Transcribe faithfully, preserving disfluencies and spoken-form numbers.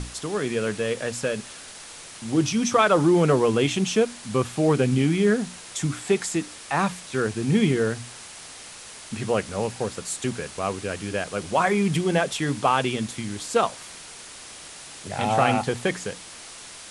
story the other day. I said, would you try to ruin a relationship before the new year to fix it after the new year? And people are like, no, of course, that's stupid. Why would I do that? Like, why are you doing that to your body and to yourself? Yeah. And trying to fix it?